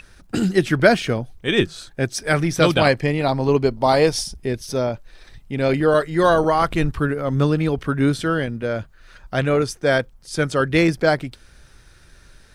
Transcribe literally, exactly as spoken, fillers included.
it's your best show. It is. It's at least that's no my doubt. opinion. I'm a little bit biased. It's uh, you know, you're our, you're our rockin' pro- a millennial producer, and uh, I noticed that since our days back.